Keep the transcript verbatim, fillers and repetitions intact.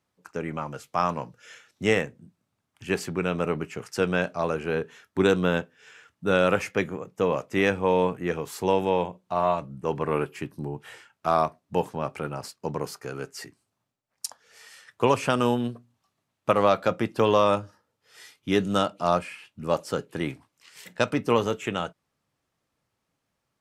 ktorý máme s Pánom. Nie, že si budeme robiť, čo chceme, ale že budeme rešpektovať jeho, jeho slovo a dobrorečiť mu. A Boh má pre nás obrovské veci. Kološanům prvá kapitola jedna až dvadsaťtri. Kapitola začíná